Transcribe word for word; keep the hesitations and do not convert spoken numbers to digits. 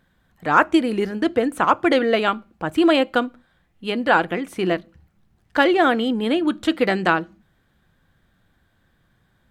ராத்திரியிலிருந்து பெண் சாப்பிடவில்லையாம், பசிமயக்கம் என்றார்கள் சிலர். கல்யாணி நினைவுற்று கிடந்தாள்.